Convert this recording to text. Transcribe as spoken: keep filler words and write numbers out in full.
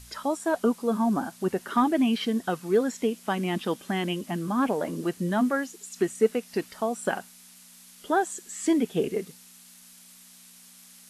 Tulsa, Oklahoma, with a combination of real estate financial planning and modeling with numbers specific to Tulsa, plus syndicated.